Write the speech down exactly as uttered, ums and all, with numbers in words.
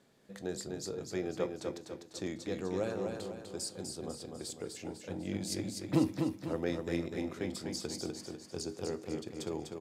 mechanisms that have been adopted to get around this enzymatic restriction and use the incretin system as a therapeutic tool.